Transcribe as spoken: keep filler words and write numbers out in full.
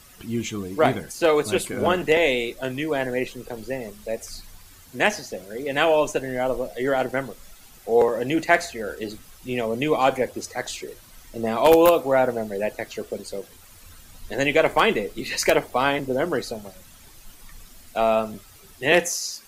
usually right. either. So it's like, just uh, one day a new animation comes in that's necessary, and now all of a sudden you're out of you're out of memory, or a new texture is you know a new object is textured, and now oh look we're out of memory, that texture put us over, and then you got to find it. You just got to find the memory somewhere. Um, and it's